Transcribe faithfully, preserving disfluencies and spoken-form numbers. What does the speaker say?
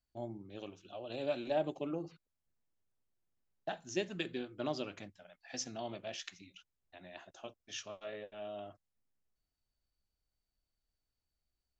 هم يغلوا في الاول، هي بقى اللعب كله. لا زيت ب- ب- بنظرك انت، بحيث ان هو ما يبقاش كتير، يعني هتحط شويه.